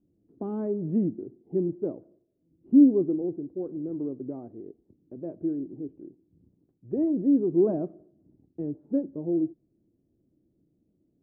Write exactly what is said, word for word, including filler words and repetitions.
find Jesus himself. He was the most important member of the Godhead at that period in history. Then Jesus left and sent the Holy Spirit.